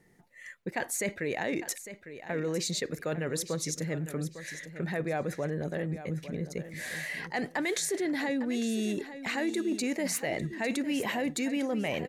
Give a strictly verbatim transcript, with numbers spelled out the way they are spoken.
We can't separate out, can't separate our relationship with God and our responses to Him from, from how we are with one another in, in community. Um, I'm interested in how we, how do we do this then? How do we, how do we lament?